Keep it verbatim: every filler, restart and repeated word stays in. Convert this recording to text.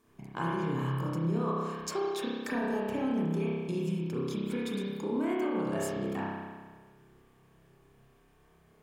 아들을 낳았거든요. 첫 조카가 태어난 게 이리도 깊을 줄은 꿈에도 몰랐습니다.